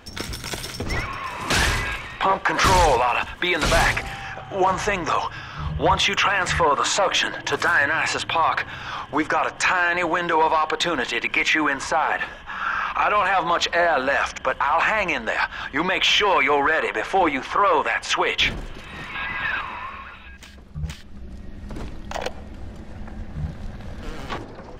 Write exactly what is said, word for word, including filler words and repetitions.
Pump control ought to be in the back. One thing though, once you transfer the suction to Dionysus Park, we've got a tiny window of opportunity to get you inside. I don't have much air left, but I'll hang in there. You make sure you're ready before you throw that switch.